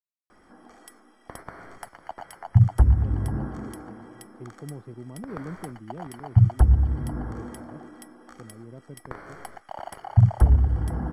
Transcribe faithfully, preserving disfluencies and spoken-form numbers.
Él como ser humano, él lo entendía, yo lo decía, que nadie era perfecto.